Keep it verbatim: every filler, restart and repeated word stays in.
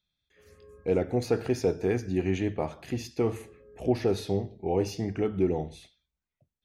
Elle a consacré sa thèse, dirigée par Christophe Prochasson, au Racing Club de Lens.